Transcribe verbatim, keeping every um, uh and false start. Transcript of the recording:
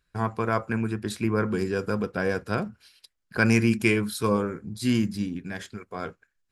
यहाँ पर आपने मुझे पिछली बार भेजा था, बताया था, कनेरी केव्स और जी जी नेशनल पार्क।